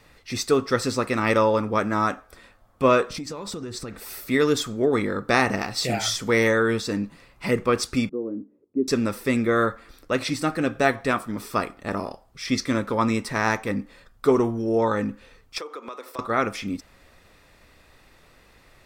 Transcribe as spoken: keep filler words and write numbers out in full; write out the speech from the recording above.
She still dresses like an idol and whatnot, but she's also this like fearless warrior, badass, yeah. who swears and headbutts people and gives them the finger. Like, she's not going to back down from a fight at all. She's going to go on the attack and go to war and choke a motherfucker out if she needs.